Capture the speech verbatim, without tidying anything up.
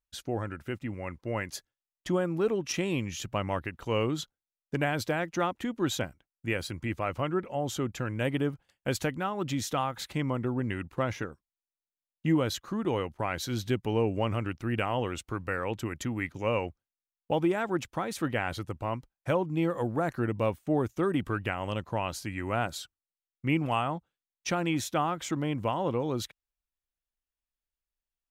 four hundred fifty-one points, to end little changed by market close. The Nasdaq dropped two percent. The S and P five hundred also turned negative as technology stocks came under renewed pressure. U S crude oil prices dipped below one hundred three dollars per barrel to a two-week low, while the average price for gas at the pump held near a record above four dollars and thirty cents per gallon across the U S. Meanwhile, Chinese stocks remained volatile as